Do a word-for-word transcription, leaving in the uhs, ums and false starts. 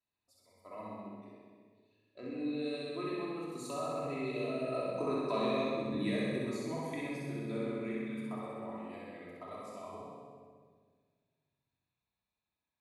الصفران وكده. الفولي بول باختصار هي كرة طايرة باليد، مسموح في ناس بتدرب رجل في حالات معينة، يعني في حالات صعبة.